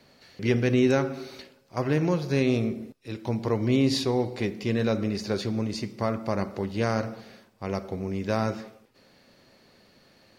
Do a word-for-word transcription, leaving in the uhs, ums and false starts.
Bienvenida. Hablemos de el compromiso que tiene la administración municipal para apoyar a la comunidad.